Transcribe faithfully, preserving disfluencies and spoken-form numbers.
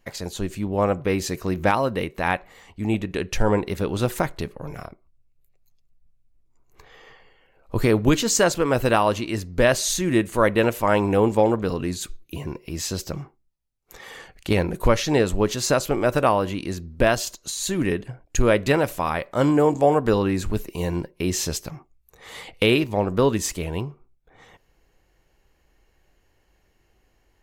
And so if you want to basically validate that, you need to determine if it was effective or not. Okay, which assessment methodology is best suited for identifying known vulnerabilities in a system? Again, the question is, which assessment methodology is best suited to identify unknown vulnerabilities within a system? A, vulnerability scanning.